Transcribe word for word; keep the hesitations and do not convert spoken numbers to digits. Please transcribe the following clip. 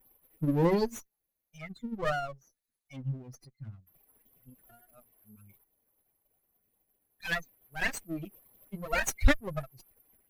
who is, and who was, and who is to come. Uh, Guys, last week, in the last couple of episodes,